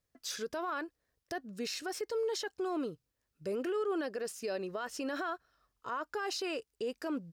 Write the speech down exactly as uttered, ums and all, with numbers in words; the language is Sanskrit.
श्रुतवान् तत् विश्वसितुं न शक्नोमि! बेङ्गलूरुनगरस्य निवासिनः आकाशे एकं